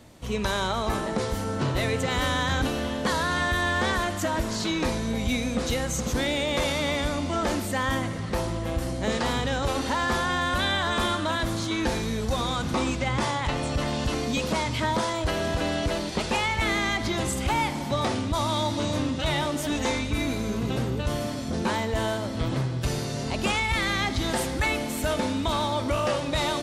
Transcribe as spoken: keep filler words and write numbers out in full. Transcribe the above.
Came out, and every time I touch you, you just tremble inside. And I know how much you want me, that you can't hide. Can I just have one moment dance with you, my love? Can I just make some more romance?